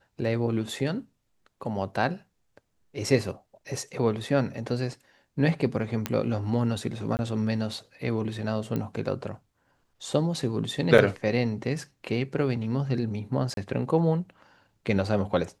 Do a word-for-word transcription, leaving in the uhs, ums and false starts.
La evolución como tal es eso, es evolución. Entonces, no es que, por ejemplo, los monos y los humanos son menos evolucionados unos que el otro. Somos evoluciones Claro. diferentes que provenimos del mismo ancestro en común, que no sabemos cuál es.